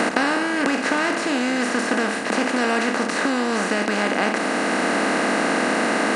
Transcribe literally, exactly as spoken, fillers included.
Um, we tried to use the sort of technological tools that we had access